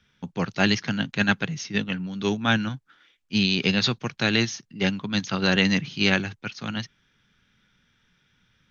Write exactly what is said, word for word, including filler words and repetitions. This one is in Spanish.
o portales que han, que han aparecido en el mundo humano y en esos portales le han comenzado a dar energía a las personas